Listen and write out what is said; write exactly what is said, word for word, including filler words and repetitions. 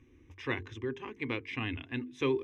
track, because we were talking about China. And so